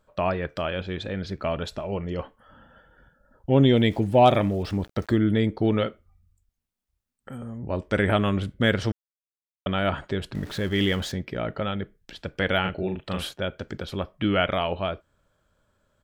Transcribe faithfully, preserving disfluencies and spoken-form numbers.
ajetaan ja siis ensi kaudesta on jo, on jo niin kuin varmuus, mutta kyllä niin kuin Valtterihan on sitten Mersun ja tietysti miksei Williamsinkin aikana niin sitä perään kuuluttanut sitä, että pitäisi olla työrauha.